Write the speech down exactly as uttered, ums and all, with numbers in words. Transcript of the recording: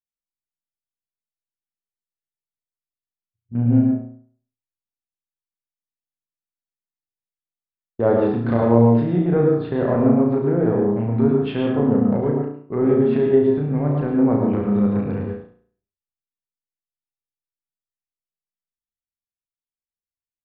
Hı hı. Ya işte kahvaltıyı biraz şey annem hazırlıyor ya, o konuda şey yapamıyorum. Ama öyle bir şey geçtiğim zaman kendim hazırlıyorum zaten direkt.